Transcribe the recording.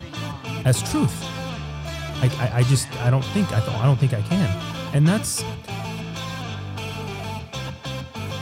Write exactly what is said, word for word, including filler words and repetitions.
as truth. I, I, I just, I don't think, I, I don't think I can. And that's,